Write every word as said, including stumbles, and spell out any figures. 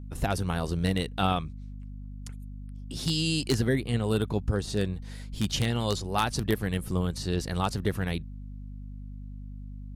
a thousand miles a minute. Um, he is a very analytical person. He channels lots of different influences and lots of different ideas